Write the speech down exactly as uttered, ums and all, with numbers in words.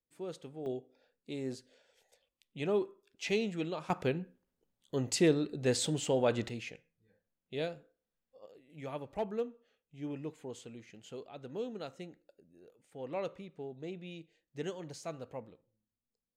First of all is, you know, change will not happen until there's some sort of agitation. Yeah, yeah? Uh, you have a problem, you will look for a solution. So at the moment, I think for a lot of people, maybe they don't understand the problem.